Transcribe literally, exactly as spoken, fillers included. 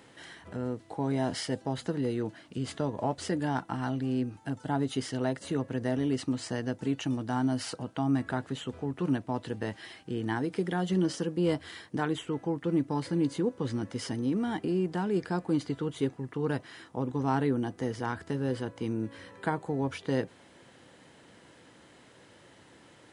koja se postavljaju iz tog opsega, ali praveći selekciju opredelili smo se da pričamo danas o tome kakve su kulturne potrebe i navike građana Srbije, da li su kulturni poslanici upoznati sa njima i da li i kako institucije kulture odgovaraju na te zahteve, zatim kako uopšte